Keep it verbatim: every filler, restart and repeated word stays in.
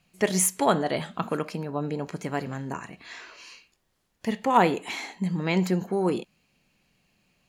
per rispondere a quello che il mio bambino poteva rimandare. Per poi, nel momento in cui